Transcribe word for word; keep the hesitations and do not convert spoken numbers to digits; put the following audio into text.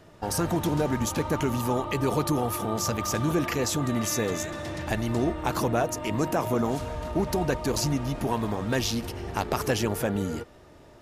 Incontournable du spectacle vivant est de retour en France avec sa nouvelle création deux mille seize. Animaux, acrobates et motards volants, autant d'acteurs inédits pour un moment magique à partager en famille.